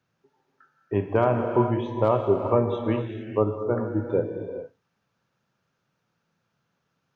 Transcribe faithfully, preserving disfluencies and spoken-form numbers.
Et d'Anne Augusta de Brunswick-Wolfenbüttel.